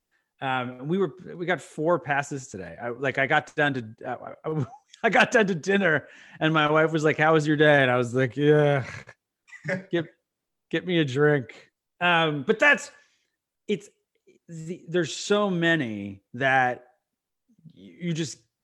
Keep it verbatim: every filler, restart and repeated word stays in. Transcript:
Um, we were, we got four passes today. I like, I got done to, uh, I, I got done to dinner and my wife was like, how was your day? And I was like, yeah, get, get me a drink. Um, but that's, it's, the, there's so many that you just,